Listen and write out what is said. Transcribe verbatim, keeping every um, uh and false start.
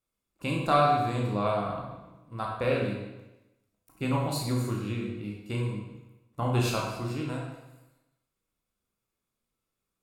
Quem está vivendo lá na pele, quem não conseguiu fugir e quem não deixar de fugir, né?